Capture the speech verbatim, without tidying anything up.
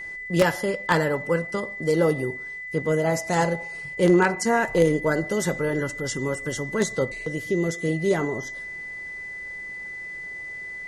viaje al aeropuerto de Loiu, que podrá estar en marcha en cuanto se aprueben los próximos presupuestos. Dijimos que iríamos